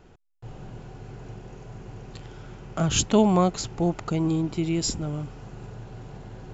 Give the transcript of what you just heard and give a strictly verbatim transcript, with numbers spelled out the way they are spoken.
а что max попка неинтересного